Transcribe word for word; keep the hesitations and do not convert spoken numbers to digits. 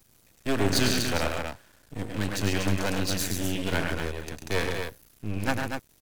夜じゅうじから、まあ、一応夜中にじ過ぎぐらいまでやってて、うん、なんか